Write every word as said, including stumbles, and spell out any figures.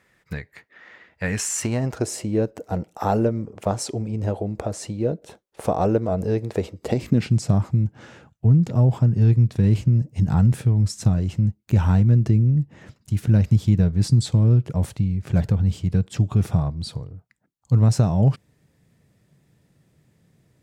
Er ist sehr interessiert an allem, was um ihn herum passiert, vor allem an irgendwelchen technischen Sachen und auch an irgendwelchen, in Anführungszeichen, geheimen Dingen, die vielleicht nicht jeder wissen soll, auf die vielleicht auch nicht jeder Zugriff haben soll. Und was er auch